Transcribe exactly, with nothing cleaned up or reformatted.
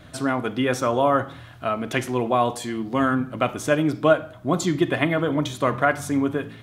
around with a D S L R. Um, it takes a little while to learn about the settings, but once you get the hang of it, once you start practicing with it,